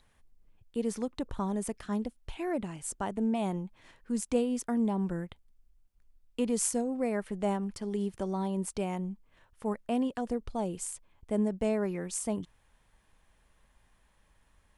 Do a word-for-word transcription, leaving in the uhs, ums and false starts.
It is looked upon as a kind of paradise by the men whose days are numbered. It is so rare for them to leave the lion's den for any other place than the barriers Saint